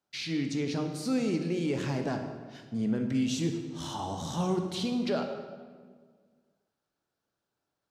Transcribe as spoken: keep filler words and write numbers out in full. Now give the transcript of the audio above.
世界上最厉害的，你们必须好好听着。